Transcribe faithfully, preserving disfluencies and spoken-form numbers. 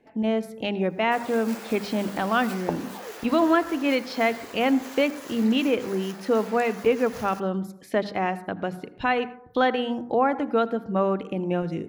in your bathroom, kitchen, and laundry room. You will want to get it checked and fixed immediately to avoid bigger problems such as a busted pipe, flooding, or the growth of mold and mildew.